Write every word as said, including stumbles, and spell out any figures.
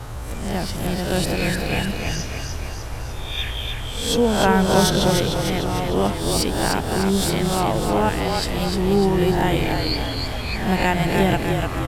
neljätoista suuntaan, koska se ei laulua sitä, en laulua, en luuli tai mäkään en tiedä.